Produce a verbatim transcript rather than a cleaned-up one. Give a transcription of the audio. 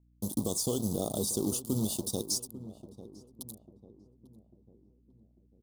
und überzeugender als der ursprüngliche Text.